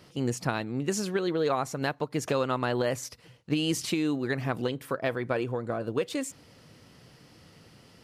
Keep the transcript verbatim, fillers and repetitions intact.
this time. I mean, this is really, really awesome. That book is going on my list. These two we're going to have linked for everybody. Horngard of the Witches